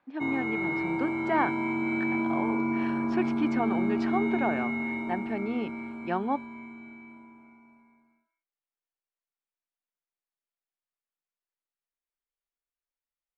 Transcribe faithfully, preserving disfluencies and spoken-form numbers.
현미 언니 방송도 짱! 어, 솔직히 전 오늘 처음 들어요. 남편이 영업